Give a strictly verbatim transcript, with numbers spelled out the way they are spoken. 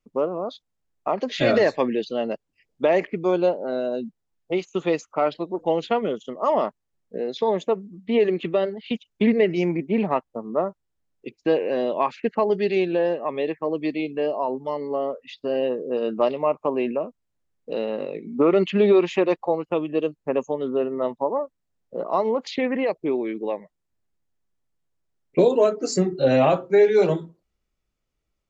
var. Artık şey de Evet. yapabiliyorsun hani. Belki böyle e, face to face karşılıklı konuşamıyorsun ama e, sonuçta diyelim ki ben hiç bilmediğim bir dil hakkında işte e, Afrikalı biriyle, Amerikalı biriyle, Almanla, işte e, Danimarkalıyla e, görüntülü görüşerek konuşabilirim telefon üzerinden falan. E, anlık çeviri yapıyor uygulama. Doğru, haklısın. E, hak veriyorum.